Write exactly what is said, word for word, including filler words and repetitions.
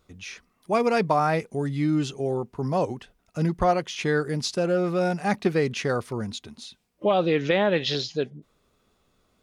Why would I buy or use or promote a New Products chair instead of an Activate chair, for instance? Well, the advantage is that